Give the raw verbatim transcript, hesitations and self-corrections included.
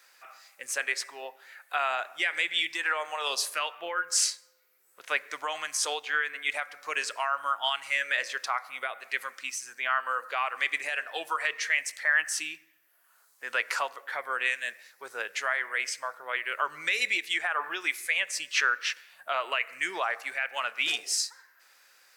in Sunday school. Uh, yeah, maybe you did it on one of those felt boards with like the Roman soldier, and then you'd have to put his armor on him as you're talking about the different pieces of the armor of God. Or maybe they had an overhead transparency. They'd like cover, cover it in and with a dry erase marker while you're doing it. Or maybe if you had a really fancy church uh, like New Life, you had one of these.